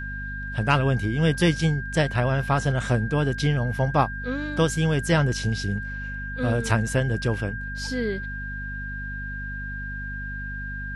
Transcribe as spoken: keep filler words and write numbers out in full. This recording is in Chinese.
很大的问题，因为最近在台湾发生了很多的金融风暴，嗯，都是因为这样的情形呃、嗯、产生的纠纷。是。